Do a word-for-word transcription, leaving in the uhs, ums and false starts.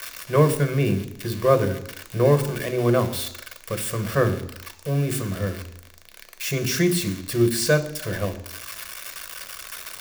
nor from me, his brother, nor from anyone else, but from her, only from her. She entreats you to accept her help.